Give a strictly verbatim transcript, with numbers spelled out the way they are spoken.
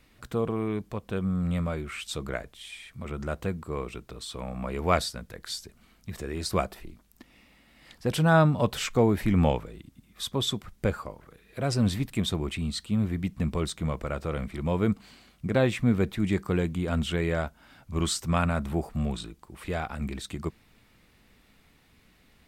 który potem nie ma już co grać. Może dlatego, że to są moje własne teksty i wtedy jest łatwiej. Zaczynałem od szkoły filmowej w sposób pechowy. Razem z Witkiem Sobocińskim, wybitnym polskim operatorem filmowym, graliśmy w etiudzie kolegi Andrzeja Brustmana dwóch muzyków. Ja angielskiego